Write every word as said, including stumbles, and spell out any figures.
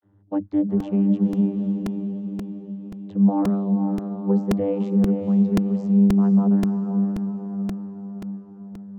What did the change mean? Tomorrow was the day she heard planes would precede my mother.